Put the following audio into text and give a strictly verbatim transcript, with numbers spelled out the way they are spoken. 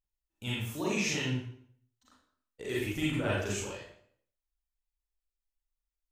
inflation, if you think about it this way,